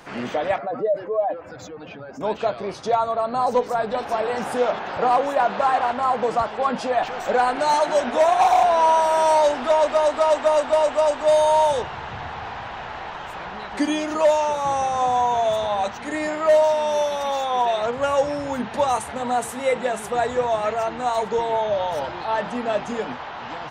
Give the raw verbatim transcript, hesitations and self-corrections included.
Великолепно действует. Ну-ка, Криштиану Роналду пройдет Валенсию. Рауль, отдай Роналду, закончи. Роналду, гол! Гол, гол, гол, гол, гол, гол, гол! Криро! Криро! Рауль, пас на наследие свое. Роналду! один один.